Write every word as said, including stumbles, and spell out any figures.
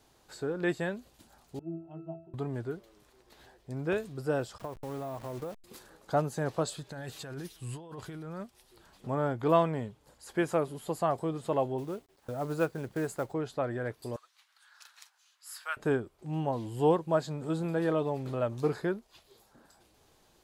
lekin u arzon durmaydi. Endi biz shu xalq o'ylagan holda konditsioner pashvitdan aytganlik, zo'r xilini mana glavniy spesialist ustasini qo'ydirsalar bo'ldi. Обязательно presda qo'yishlari kerak bo'ladi. Sifati umuman zo'r, mashinaning o'zida keladigan bilan bir xil.